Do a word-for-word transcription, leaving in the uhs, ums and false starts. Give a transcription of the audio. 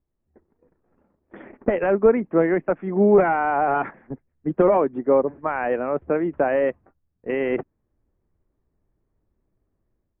Eh, l'algoritmo è questa figura mitologica ormai, la nostra vita è, è